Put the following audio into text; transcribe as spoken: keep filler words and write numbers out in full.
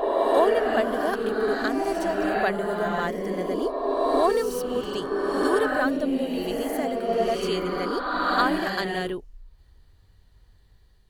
ఓణం పండుగ ఇప్పుడు అంతర్జాతీయ పండుగగా మారుతున్నదని, ఓణం స్ఫూర్తి దూర ప్రాంతంలోని విదేశాలకు కూడా చేరిందని ఆయన అన్నారు.